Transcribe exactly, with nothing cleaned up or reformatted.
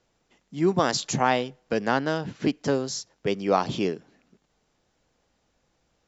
You must try Banana Fritters when you are here